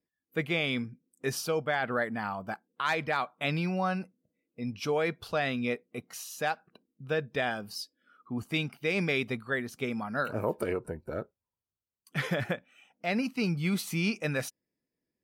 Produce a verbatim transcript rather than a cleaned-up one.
the game is so bad right now that I doubt anyone enjoy playing it except the devs who think they made the greatest game on earth. I hope they think that. Anything you see in the